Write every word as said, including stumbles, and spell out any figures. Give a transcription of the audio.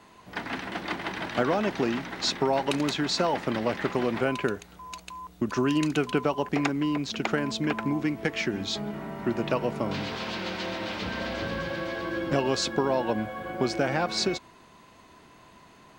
Ironically, Spiralim was herself an electrical inventor who dreamed of developing the means to transmit moving pictures through the telephone. Ella Spiralim was the half-sister